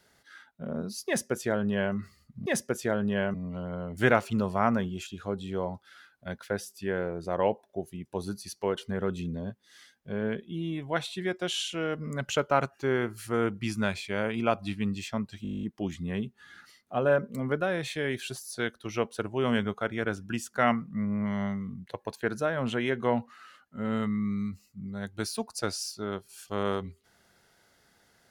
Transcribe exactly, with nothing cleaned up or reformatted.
z niespecjalnie, niespecjalnie wyrafinowanej, jeśli chodzi o kwestie zarobków i pozycji społecznej rodziny. I właściwie też przetarty w biznesie i lat dziewięćdziesiątych i później. Ale wydaje się, i wszyscy, którzy obserwują jego karierę z bliska, to potwierdzają, że jego jakby sukces w